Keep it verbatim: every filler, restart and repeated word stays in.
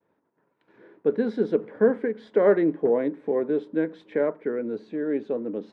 But this is a perfect starting point for this next chapter in the series on the Messiah.